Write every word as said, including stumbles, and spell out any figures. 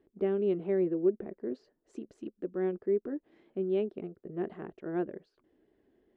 Downy and Hairy the woodpeckers, Seep Seep the brown creeper, and Yank Yank the nuthatch are others.